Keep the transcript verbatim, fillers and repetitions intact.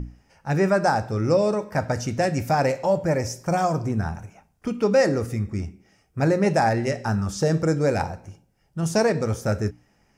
Aveva dato loro capacità di fare opere straordinarie. Tutto bello fin qui, ma le medaglie hanno sempre due lati. Non sarebbero state